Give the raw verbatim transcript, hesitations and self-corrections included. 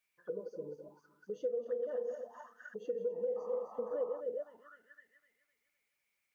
Commencez, monsieur Van Trincas, monsieur le bourgmestre, ouvrez, ouvrez, ouvrez.